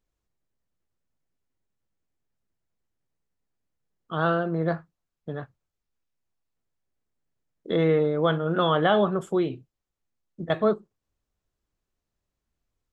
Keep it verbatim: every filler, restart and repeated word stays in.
Ah, mira, mira. Eh, bueno, no, a Lagos no fui. Después,